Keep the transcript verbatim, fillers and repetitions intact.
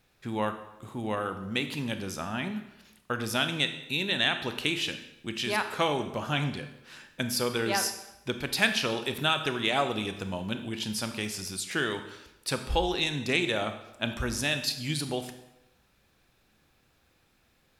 who are who are making a design are designing it in an application, which is yep. code behind it. And so there's yep. the potential, if not the reality at the moment, which in some cases is true, to pull in data and present usable